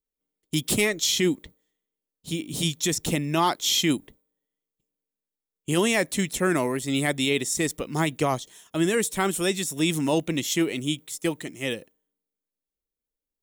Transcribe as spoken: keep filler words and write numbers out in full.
He can't shoot. He he just cannot shoot. He only had two turnovers and he had the eight assists, but my gosh. I mean, there was times where they just leave him open to shoot and he still couldn't hit it.